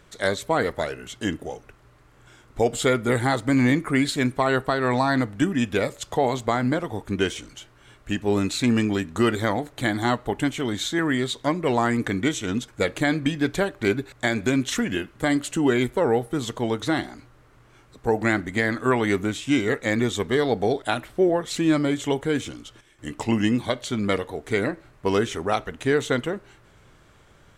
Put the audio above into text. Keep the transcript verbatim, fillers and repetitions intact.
as firefighters, end quote. Pope said there has been an increase in firefighter line-of-duty deaths caused by medical conditions. People in seemingly good health can have potentially serious underlying conditions that can be detected and then treated thanks to a thorough physical exam. The program began earlier this year and is available at four C M H locations, including Hudson Medical Care, Volusia Rapid Care Center,